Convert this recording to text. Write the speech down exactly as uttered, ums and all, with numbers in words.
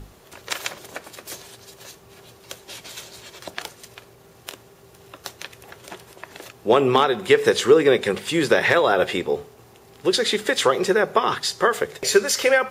One modded gift that's really going to confuse the hell out of people. Looks like she fits right into that box. Perfect. So this came out